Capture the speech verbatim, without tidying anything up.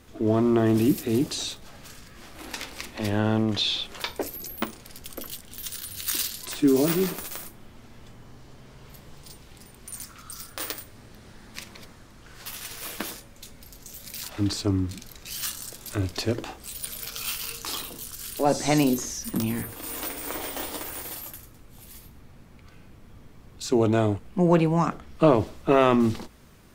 one ninety-eight and two hundred. And some and a tip. A lot of pennies in here. So what now? Well, what do you want? Oh, um,